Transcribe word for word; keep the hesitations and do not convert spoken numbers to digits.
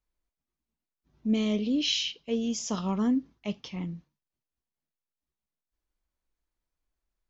Maɛlic ay iyi-sseɣren akken?